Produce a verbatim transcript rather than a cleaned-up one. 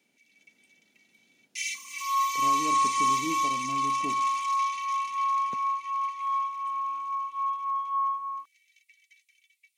Проверка телевизора на ютуб.